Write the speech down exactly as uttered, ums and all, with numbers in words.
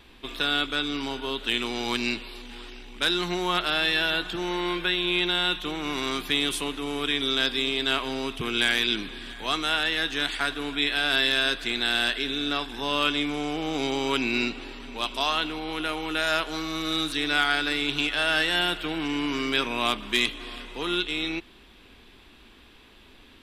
ارتاب المبطلون بل هو آيات بينات في صدور الذين أوتوا العلم وما يجحد بآياتنا إلا الظالمون وقالوا لولا أنزل عليه آيات من ربه قل إن